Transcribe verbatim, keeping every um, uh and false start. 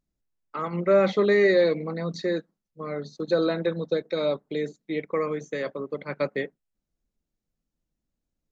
আমরা আসলে আহ, মানে হচ্ছে তোমার সুইজারল্যান্ডের মতো একটা প্লেস ক্রিয়েট করা হয়েছে আপাতত ঢাকাতে।